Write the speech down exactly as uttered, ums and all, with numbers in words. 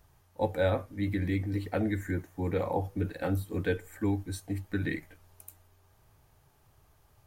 Ob er, wie gelegentlich angeführt wurde, auch mit Ernst Udet flog, ist nicht belegt.